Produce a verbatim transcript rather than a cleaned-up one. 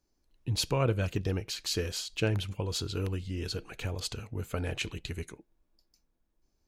In spite of academic success, James Wallace's early years at Macalester were financially difficult.